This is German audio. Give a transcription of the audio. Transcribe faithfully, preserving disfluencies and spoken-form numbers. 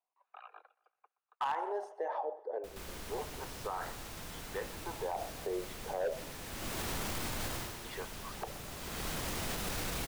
Eines der Hauptanliegen wird es sein, die Wettbewerbsfähigkeit sicherzustellen.